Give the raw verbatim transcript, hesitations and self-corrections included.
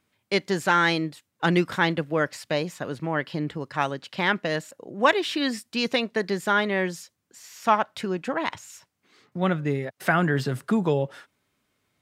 It designed a new kind of workspace that was more akin to a college campus. What issues do you think the designers sought to address? One of the founders of Google